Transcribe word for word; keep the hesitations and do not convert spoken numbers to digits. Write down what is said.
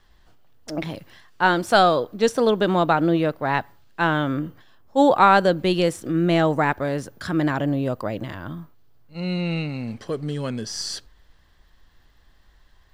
Okay. Um, so just a little bit more about New York rap. Um, who are the biggest male rappers coming out of New York right now? Mm, put me on this.